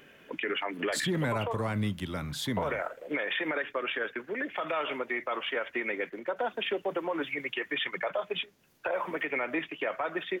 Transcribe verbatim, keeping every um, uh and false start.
ο κύριος Ανδρουλάκης. Σήμερα προανήγγυλαν. Σήμερα. Ωραία. Ναι, σήμερα έχει παρουσία στη Βουλή. Φαντάζομαι ότι η παρουσία αυτή είναι για την κατάθεση. Οπότε, μόλις γίνει και επίσημη κατάθεση, θα έχουμε και την αντίστοιχη απάντηση